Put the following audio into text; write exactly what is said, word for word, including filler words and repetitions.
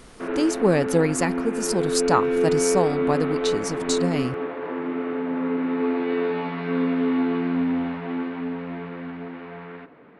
These words are exactly the sort of stuff that is sold by the witches of today.